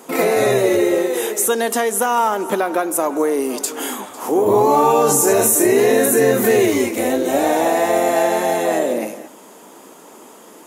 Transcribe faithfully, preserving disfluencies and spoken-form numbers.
Sanitizer phela ngani zakwethu ukuze sizivikele.